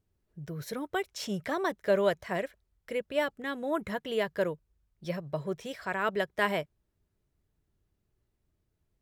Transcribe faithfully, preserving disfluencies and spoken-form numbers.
दूसरों पर छींका मत करो, अथर्व। कृपया अपना मुँह ढक लिया करो। यह बहुत ही खराब लगता है।